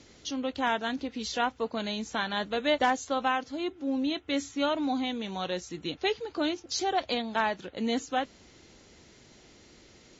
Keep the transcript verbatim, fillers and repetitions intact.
چون رو کردن که پیشرفت بکنه این صنعت و به دستاوردهای بومی بسیار مهمی ما رسیدیم. فکر میکنید چرا اینقدر نسبت